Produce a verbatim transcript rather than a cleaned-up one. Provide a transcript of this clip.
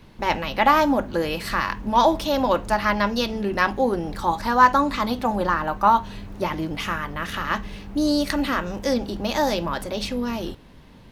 แบบไหนก็ได้หมดเลยค่ะหมอโอเคหมดจะทานน้ำเย็นหรือน้ำอุ่นขอแค่ว่าต้องทานให้ตรงเวลาแล้วก็อย่าลืมทานนะคะมีคำถามอื่นอีกไหมเอ่ยหมอจะได้ช่วย